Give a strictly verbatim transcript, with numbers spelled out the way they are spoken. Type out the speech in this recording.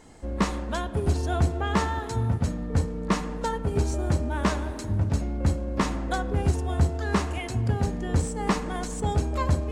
My peace of mind, my peace of mind, a place where I can go to set my soul at